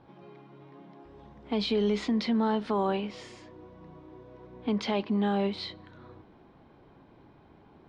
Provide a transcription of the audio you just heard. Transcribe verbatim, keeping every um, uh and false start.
as you listen to my voice and take note